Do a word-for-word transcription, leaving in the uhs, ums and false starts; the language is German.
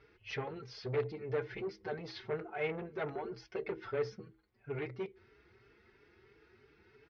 Jones wird in der Finsternis von einem der Monster gefressen, Riddick